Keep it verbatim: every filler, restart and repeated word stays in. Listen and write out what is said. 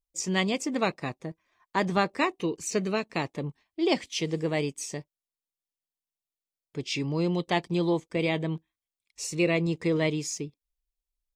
нанять адвоката. Адвокату с адвокатом легче договориться. Почему ему так неловко рядом с Вероникой Ларисой?